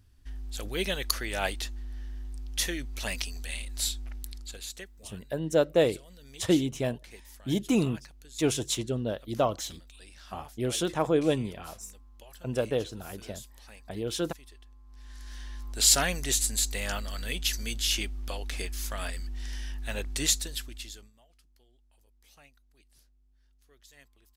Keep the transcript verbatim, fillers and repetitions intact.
So we're going to create two planking bands. So step one in the day 这一天一定就是其中的一道题啊。有时他会问你啊 in the day 是哪一天啊？有时他 The same distance down on each midship bulkhead frame and a distance which is a multiple of a plank width. For example, if